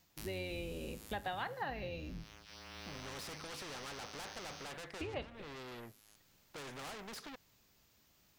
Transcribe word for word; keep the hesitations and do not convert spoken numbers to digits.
de plata banda, de... No sé cómo se llama la placa, la placa que... Sí, de... eh, pues no, hay mis